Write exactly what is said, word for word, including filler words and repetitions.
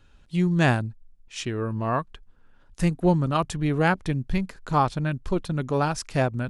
"You men," she remarked, "think woman ought to be wrapped in pink cotton and put in a glass cabinet